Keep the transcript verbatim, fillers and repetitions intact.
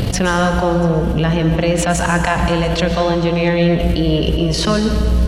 relacionado con las empresas A C A Electrical Engineering y Insol.